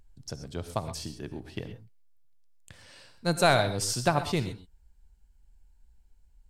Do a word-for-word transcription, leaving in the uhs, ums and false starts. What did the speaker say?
整个就放弃这部片。那再来呢，十大片